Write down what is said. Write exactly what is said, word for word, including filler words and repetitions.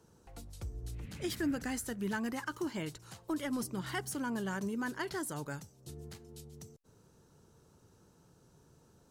Ich bin begeistert, wie lange der Akku hält. Und er muss nur halb so lange laden wie mein alter Sauger.